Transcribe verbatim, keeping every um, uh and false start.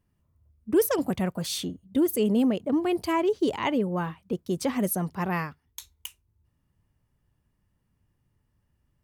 Dutsen Kwatarkwashi dutse ne mai ɗimbin tarihi a arewa da ke jihar Zamfara.